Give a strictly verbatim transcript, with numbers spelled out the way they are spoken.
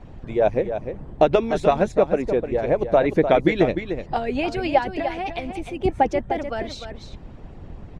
दिया है, अदम्य साहस का परिचय दिया है, वो तारीफ काबिल है। ये जो यात्रा है एनसीसी के पचहत्तर वर्ष